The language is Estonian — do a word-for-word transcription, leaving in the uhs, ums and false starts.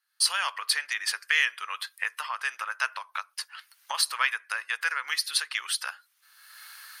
sajaprotsendiliselt veendunud, et tahad endale tätokat, vastuväidete ja terve mõistuse kiuste.